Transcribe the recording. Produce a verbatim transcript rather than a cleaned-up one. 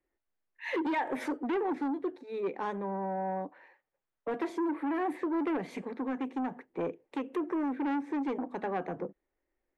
いや、そでもその時、あの、私のフランス語では仕事ができなくて、結局フランス人の方々と